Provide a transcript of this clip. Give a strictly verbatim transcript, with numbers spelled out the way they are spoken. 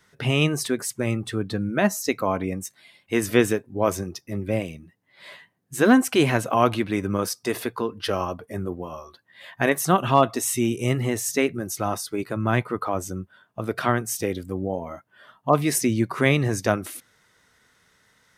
pains to explain to a domestic audience his visit wasn't in vain. Zelensky has arguably the most difficult job in the world, and it's not hard to see in his statements last week a microcosm of the current state of the war. Obviously, Ukraine has done